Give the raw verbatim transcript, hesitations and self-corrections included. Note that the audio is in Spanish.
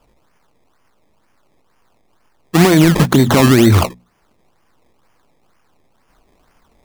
Un movimiento espiritual de hijo.